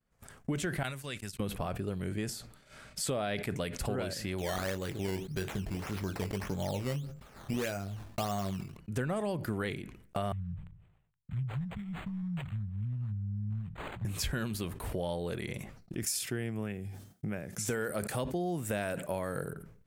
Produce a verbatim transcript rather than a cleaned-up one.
which are kind of like his most popular movies. So I could like totally right. see why like little bits and pieces were taken from all of them. Yeah. Um, they're not all great. Um, in terms of quality, extremely mixed. There are a couple that are